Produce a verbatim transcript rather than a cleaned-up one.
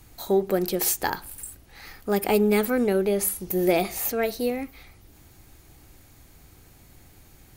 a whole bunch of stuff. Like, I never noticed this right here.